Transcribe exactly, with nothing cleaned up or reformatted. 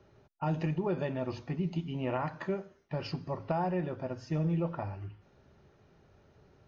Altri due vennero spediti in Iraq per supportare le operazioni locali.